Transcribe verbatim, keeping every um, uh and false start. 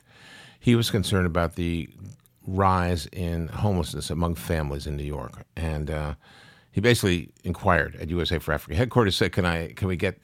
He was concerned about the rise in homelessness among families in New York, and uh, he basically inquired at U S A for Africa headquarters, said, "Can I? Can we get